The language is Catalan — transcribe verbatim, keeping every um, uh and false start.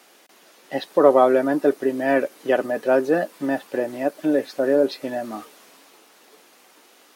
És probablement el primer llargmetratge més premiat en la història del cinema.